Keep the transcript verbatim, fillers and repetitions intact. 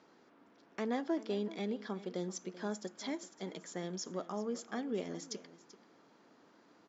I never gained any confidence because the tests and exams were always unrealistic.